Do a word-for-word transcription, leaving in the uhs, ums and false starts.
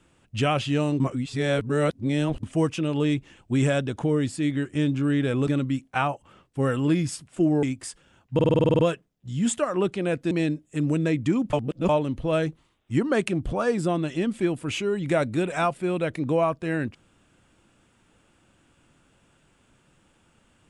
Josh Young, yeah, bro. You know, unfortunately, we had the Corey Seager injury that's going to be out for at least four weeks. But, but you start looking at them, and, and when they do ball and play, you're making plays on the infield for sure. You got good outfield that can go out there and